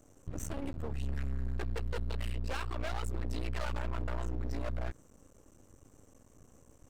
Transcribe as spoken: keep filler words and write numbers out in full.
O sangue puxa. Já arrumei umas mudinhas que ela vai mandar umas mudinhas pra